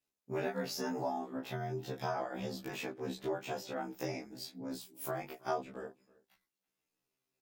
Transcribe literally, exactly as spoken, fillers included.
Whenever Cenwalh returned to power, his bishop was Dorchester-on-Thames, was Frank Adelbert.